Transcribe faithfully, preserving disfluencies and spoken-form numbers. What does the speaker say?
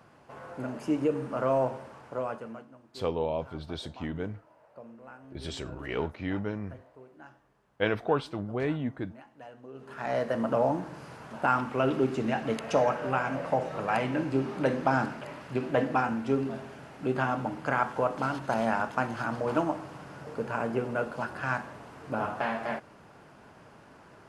Selov, is this a Cuban? Is this a real Cuban? And of course, the way you could